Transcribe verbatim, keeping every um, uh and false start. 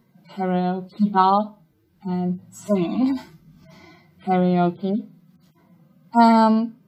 karaoke bar and sing karaoke. Um,